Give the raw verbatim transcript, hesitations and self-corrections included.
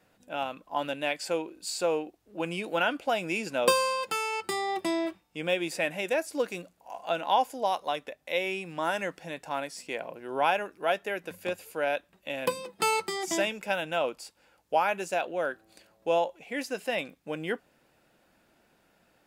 um, on the neck. So so when you when I'm playing these notes, you may be saying, hey, that's looking an awful lot like the A minor pentatonic scale. You're right, right there at the fifth fret and same kind of notes. Why does that work? Well, here's the thing. When you're